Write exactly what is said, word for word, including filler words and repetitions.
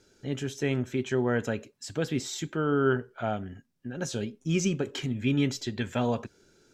interesting feature where it's like supposed to be super, um, not necessarily easy, but convenient to develop